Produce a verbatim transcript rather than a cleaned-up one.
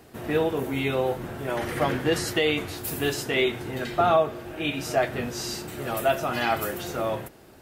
Build a wheel, you know, from this state to this state in about eighty seconds. You know, that's on average. So